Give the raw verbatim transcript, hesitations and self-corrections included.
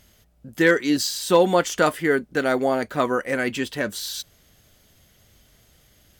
there is so much stuff here that I want to cover, and I just have